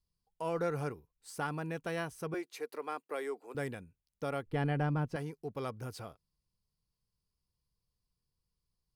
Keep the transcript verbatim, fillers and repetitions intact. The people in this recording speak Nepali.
अर्डरहरू सामान्यतया सबै क्षेत्रमा प्रयोग हुँदैनन् तर क्यानाडामा चाहिँ उपलब्ध छ।